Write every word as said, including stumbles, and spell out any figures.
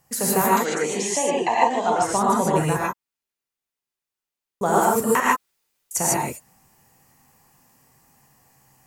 with factories who say ethical and responsible manufacturing. Love with tag.